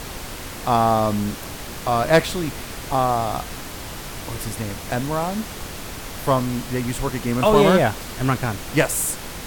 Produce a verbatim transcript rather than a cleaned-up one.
Um, uh, actually, uh, what's his name? Emran from they used to work at Game Informer. Oh yeah, yeah. Emran Khan. Yes.